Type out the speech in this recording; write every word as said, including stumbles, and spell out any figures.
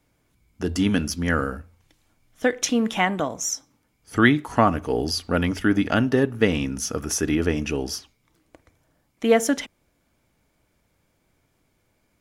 The Demon's Mirror. Thirteen Candles. Three chronicles running through the undead veins of the City of Angels. The Esoteric.